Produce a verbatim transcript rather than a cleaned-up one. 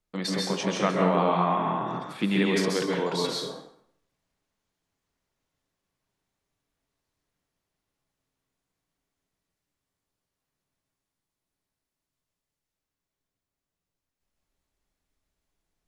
Mi sto concentrando a finire questo percorso.